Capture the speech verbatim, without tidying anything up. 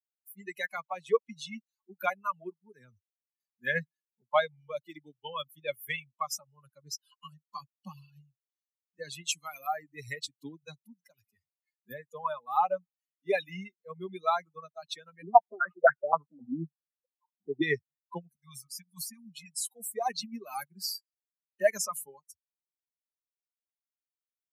filha que é capaz de eu pedir o cara em namoro por ela, né? O pai, aquele bobão, a filha vem, passa a mão na cabeça, ai papai, e a gente vai lá e derrete todo, dá tudo que ela quer, né? Então é a Lara, e ali é o meu milagre, dona Tatiana, a melhor parte da casa comigo, entendeu? Como que Deus, se você um dia desconfiar de milagres, pega essa foto,